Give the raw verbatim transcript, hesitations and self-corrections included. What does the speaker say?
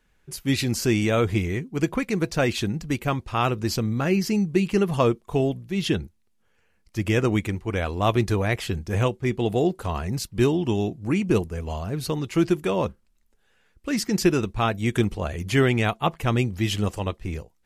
It's Vision C E O here with a quick invitation to become part of this amazing beacon of hope called Vision. Together we can put our love into action to help people of all kinds build or rebuild their lives on the truth of God. Please consider the part you can play during our upcoming Vision-a-thon appeal.